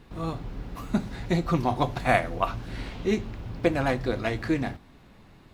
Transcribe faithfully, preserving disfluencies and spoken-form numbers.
เออเอ้คุณหมอก็แปลกว่ะเอ๊ะเป็นอะไรเกิดอะไรขึ้นอ่ะ